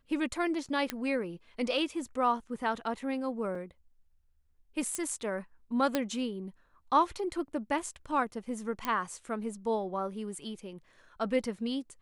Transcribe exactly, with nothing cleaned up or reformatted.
He returned at night weary, and ate his broth without uttering a word. His sister, Mother Jean, often took the best part of his repast from his bowl while he was eating, a bit of meat,